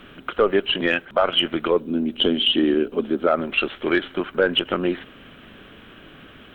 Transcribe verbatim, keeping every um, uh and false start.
kto wie, czy nie bardziej wygodnym i częściej odwiedzanym przez turystów będzie to miejsce.